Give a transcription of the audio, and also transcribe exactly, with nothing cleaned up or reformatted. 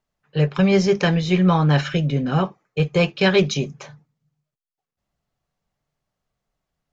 Les premiers États musulmans en Afrique du Nord étaient kharidjites.